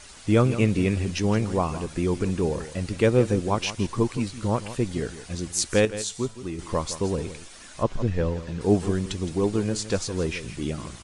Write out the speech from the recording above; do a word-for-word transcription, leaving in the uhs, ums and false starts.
The young Indian had joined Rod at the open door, and together they watched Mukoki's gaunt figure as it sped swiftly across the lake, up the hill, and over into the wilderness desolation beyond.